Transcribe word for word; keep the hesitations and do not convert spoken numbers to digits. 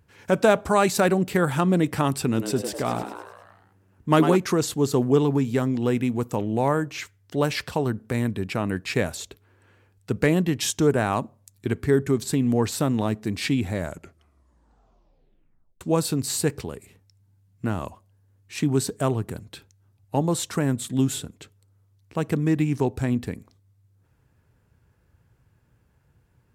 At that price, I don't care how many consonants it's got. My waitress was a willowy young lady with a large, flesh-colored bandage on her chest. The bandage stood out. It appeared to have seen more sunlight than she had. It wasn't sickly. No, she was elegant, almost translucent, like a medieval painting.